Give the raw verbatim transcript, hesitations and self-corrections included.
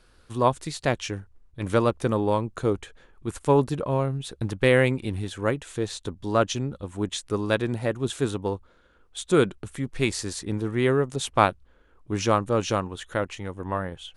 of lofty stature, enveloped in a long coat, with folded arms, and bearing in his right fist a bludgeon of which the leaden head was visible, stood a few paces in the rear of the spot where Jean Valjean was crouching over Marius.